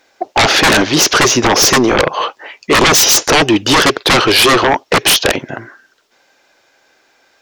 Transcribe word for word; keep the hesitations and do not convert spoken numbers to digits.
en fait un vice-président senior et l'assistant du directeur gérant Epstein.